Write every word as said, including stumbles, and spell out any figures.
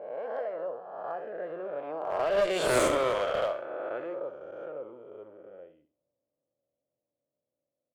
ప్రజలు మరియు ఆరోగ్య